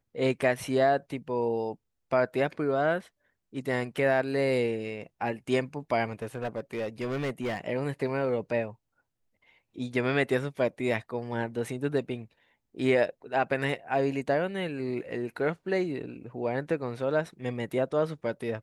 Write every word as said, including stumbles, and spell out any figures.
eh, que hacía tipo partidas privadas y tenían que darle al tiempo para meterse en la partida. Yo me metía, era un streamer europeo. Y yo me metí a sus partidas como a doscientos de ping. Y eh, apenas habilitaron el, el crossplay, el jugar entre consolas, me metí a todas sus partidas.